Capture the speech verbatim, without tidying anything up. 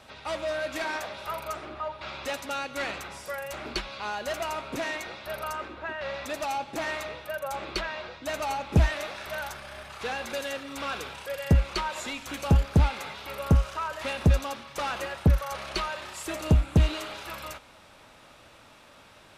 Overdrive, over, over. That's my grace. I live off pain, live off pain, live off pain, live off pain, live off pain. Just been in Molly, she keep on calling, can't feel my body, super villain.